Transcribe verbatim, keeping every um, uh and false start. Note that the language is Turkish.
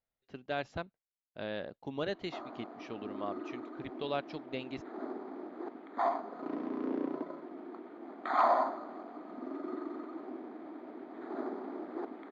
yatır dersem e, kumara teşvik etmiş olurum abi. Çünkü kriptolar çok dengesiz.